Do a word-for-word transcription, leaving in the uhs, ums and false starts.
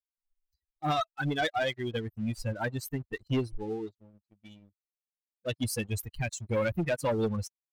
Uh, I mean, I, I agree with everything you said. I just think that his role is going to be, like you said, just to catch and go. And I think that's all I really want to